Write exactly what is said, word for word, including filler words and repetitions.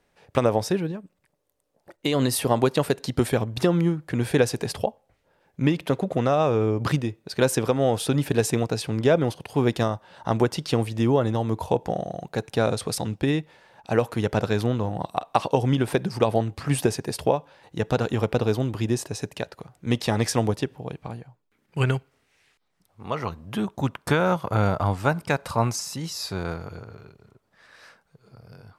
plein d'avancées, je veux dire. Et on est sur un boîtier en fait qui peut faire bien mieux que ne fait la sept S trois, mais tout d'un coup qu'on a euh, bridé. Parce que là, c'est vraiment Sony fait de la segmentation de gamme et on se retrouve avec un, un boîtier qui est en vidéo, un énorme crop en quatre K soixante p, alors qu'il n'y a pas de raison, dans, hormis le fait de vouloir vendre plus d'A sept S trois, il n'y aurait pas de raison de brider cet A sept quatre, quoi. Mais qui est un excellent boîtier pour, par ailleurs. Bruno ? Moi, j'aurais deux coups de cœur euh, en vingt-quatre trente-six. Euh, euh,